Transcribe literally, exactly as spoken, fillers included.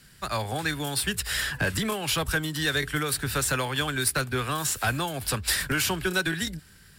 Rendez-vous ensuite dimanche après-midi avec le L O S C face à Lorient et le Stade de Reims à Nantes. Le championnat de Ligue